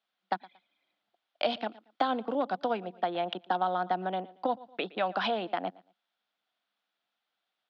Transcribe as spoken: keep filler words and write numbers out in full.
Ehkä tämä on niinku ruokatoimittajienkin tavallaan tämmöinen koppi, jonka heitän, että